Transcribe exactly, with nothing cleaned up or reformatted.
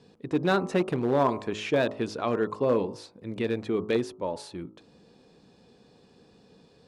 It did not take him long to shed his outer clothes and get into a baseball suit.